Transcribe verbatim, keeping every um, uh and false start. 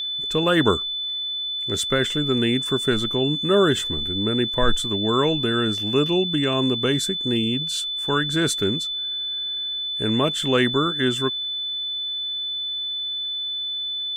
to labor, especially the need for physical nourishment. In many parts of the world, there is little beyond the basic needs for existence, and much labor is required.